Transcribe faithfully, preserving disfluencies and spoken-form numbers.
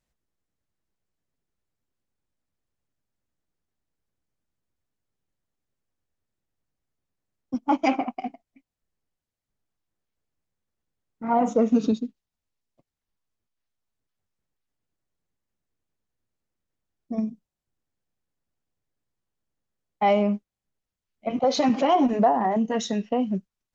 عسل. مم. ايوه، انت عشان فاهم بقى، انت عشان فاهم.